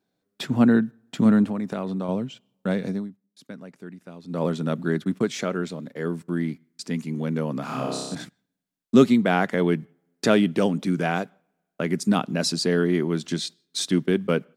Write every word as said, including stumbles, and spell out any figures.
two hundred thousand dollars, two hundred twenty thousand dollars, right? I think we spent like thirty thousand dollars in upgrades. We put shutters on every stinking window in the house. Looking back, I would tell you don't do that. Like, it's not necessary. It was just stupid, but